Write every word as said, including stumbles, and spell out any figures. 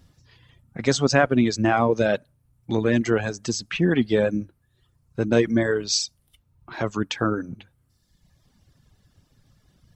I guess what's happening is now that Lilandra has disappeared again, the nightmares have returned.